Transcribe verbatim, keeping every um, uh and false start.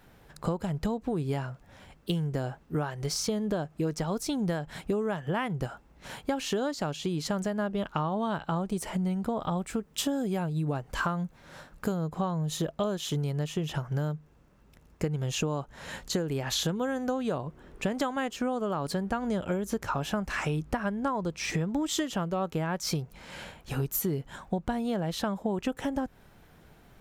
口感都不一样，硬的、软的、鲜的，有嚼劲的，有软烂的。要十二小时以上在那边熬啊熬地才能够熬出这样一碗汤，更何况是二十年的市场呢？跟你们说，这里啊什么人都有。转角卖猪肉的老曾当年儿子考上台大，闹的全部市场都要给他请。有一次我半夜来上货，就看到